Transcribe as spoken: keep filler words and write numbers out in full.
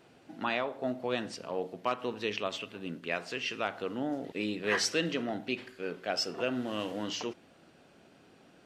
mai au concurență, au ocupat optzeci la sută din piață și dacă nu îi restrângem un pic ca să dăm un suflet